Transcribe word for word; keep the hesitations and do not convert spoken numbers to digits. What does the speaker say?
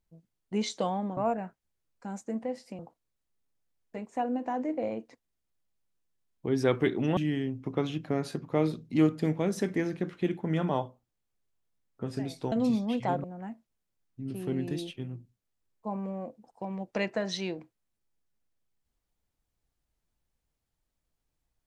de estômago, agora, câncer do intestino. Tem que se alimentar direito. Pois é, por- uma de, por causa de câncer, por causa, e eu tenho quase certeza que é porque ele comia mal. Câncer do É, estômago, comendo muito, intestino, né? e foi no Que intestino. como, como Preta Gil.